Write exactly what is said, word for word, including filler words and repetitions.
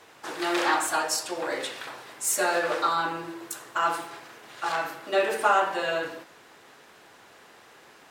no outside storage. So um, I've, I've notified the